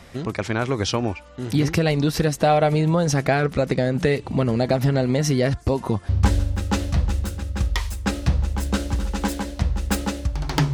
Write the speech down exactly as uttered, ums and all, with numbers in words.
porque al final es lo que somos. Y es que la industria está ahora mismo en sacar prácticamente, bueno, una canción al mes y ya es poco.